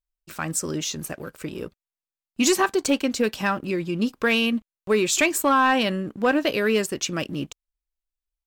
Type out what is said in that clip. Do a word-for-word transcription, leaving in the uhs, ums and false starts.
find solutions that work for you. You just have to take into account your unique brain, where your strengths lie, and what are the areas that you might need.